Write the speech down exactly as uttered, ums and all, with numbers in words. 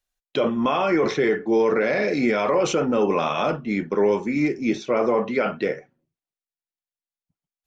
Dyma yw'r lle gorau i aros yn y wlad i brofi ei thraddodiadau.